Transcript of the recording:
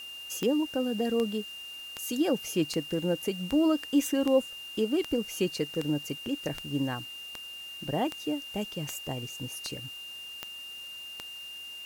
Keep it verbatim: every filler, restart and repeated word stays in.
сел около дороги, съел все четырнадцать булок и сыров и выпил все четырнадцать литров вина. Братья так и остались ни с чем.